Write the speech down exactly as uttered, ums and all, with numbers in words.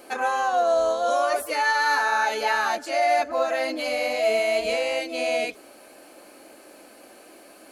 Руся, я чепурні.